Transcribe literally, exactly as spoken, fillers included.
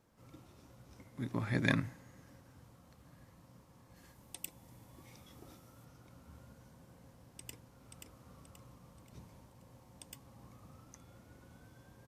we go ahead and